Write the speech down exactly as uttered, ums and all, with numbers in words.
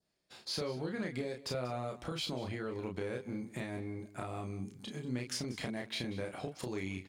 So we're going to get uh, personal here a little bit and, and um, make some connection that hopefully